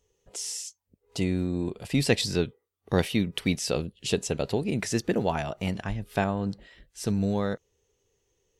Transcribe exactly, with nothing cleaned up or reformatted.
let's do a few sections of, or a few tweets of shit said about Tolkien, because it's been a while, and I have found some more